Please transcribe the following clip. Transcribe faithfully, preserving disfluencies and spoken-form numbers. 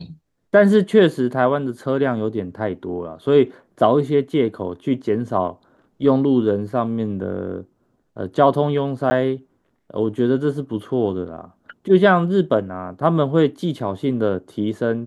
但是确实台湾的车辆有点太多了，所以找一些借口去减少用路人上面的呃交通拥塞，呃我觉得这是不错的啦。就像日本啊，他们会技巧性的提升